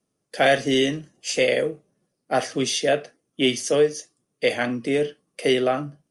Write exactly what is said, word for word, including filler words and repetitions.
Caerhun, Llew, Arllwysiad, Ieithoedd, Ehangdir, Ceulan.